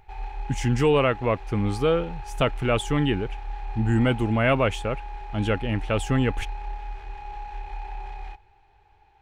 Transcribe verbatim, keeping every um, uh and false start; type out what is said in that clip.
Üçüncü olarak baktığımızda stagflasyon gelir. Büyüme durmaya başlar. Ancak enflasyon yapış